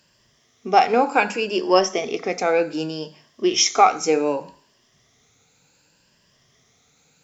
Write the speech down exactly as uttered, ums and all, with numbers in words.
But no country did worse than Equatorial Guinea, which scored zero.